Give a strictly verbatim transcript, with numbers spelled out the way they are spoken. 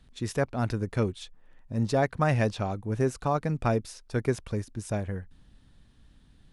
She stepped onto the coach, and Jack my Hedgehog, with his cock and pipes, took his place beside her.